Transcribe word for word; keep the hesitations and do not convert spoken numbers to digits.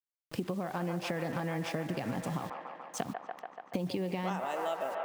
people who are uninsured and underinsured to get mental health. So thank you again. Wow, I love it.